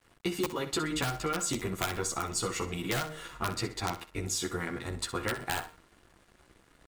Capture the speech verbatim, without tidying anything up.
If you'd like to reach out to us, you can find us on social media, on TikTok, Instagram, and Twitter at